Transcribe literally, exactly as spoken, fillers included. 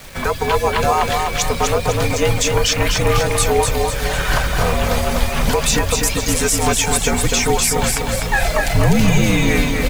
Чтобы что-то нигде ничего шляхи не натёр. Вообще там следить за самочувствием, вычесываться. Ну и